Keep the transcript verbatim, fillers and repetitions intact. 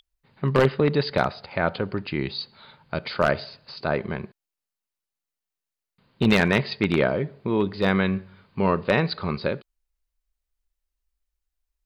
and briefly discussed how to produce a trace statement. In our next video, we will examine more advanced concepts